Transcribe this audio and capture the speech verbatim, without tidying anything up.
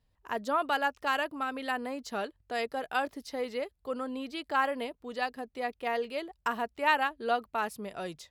आ जँ बलात्कारक मामिला नहि छल तँ एकर अर्थ छै जे कोनो निजी कारणे पूजाक हत्या कयल गेल आ हत्यारा लगपासमे अछि।